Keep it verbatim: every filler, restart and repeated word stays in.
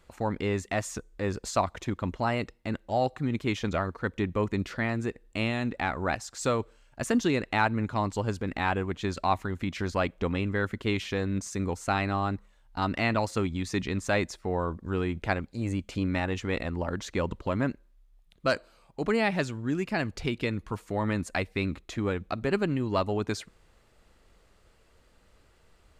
form is S is S O C two compliant, and all communications are encrypted both in transit and at rest. So essentially an admin console has been added, which is offering features like domain verification, single sign-on, um, and also usage insights for really kind of easy team management and large-scale deployment. But OpenAI has really kind of taken performance, I think, to a, a bit of a new level with this